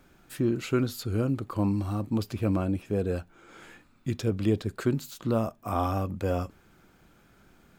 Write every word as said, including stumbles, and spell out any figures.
viel Schönes zu hören bekommen habe, musste ich ja meinen, ich wäre der etablierte Künstler, aber